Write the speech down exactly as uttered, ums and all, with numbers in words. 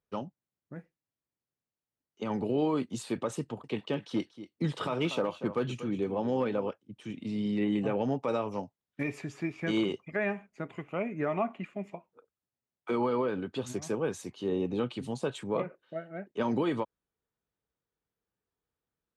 gens Ouais. et en gros, il se fait passer pour quelqu'un qui est qui est ultra riche alors que pas du tout. Il est vraiment il a vra il tou il il a Ouais. vraiment pas d'argent Mais c'est c'est c'est un truc et vrai, hein. C'est un truc vrai. Il y en a qui font ça. heu, ouais, ouais, le pire, c'est que c'est vrai, c'est qu'il y a il y a des gens qui font ça, tu Ouais, vois? ouais, ouais. Et en gros, il va